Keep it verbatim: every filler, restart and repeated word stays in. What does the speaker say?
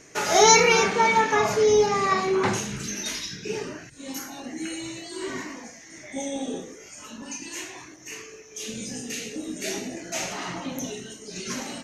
Ere pala kasihan.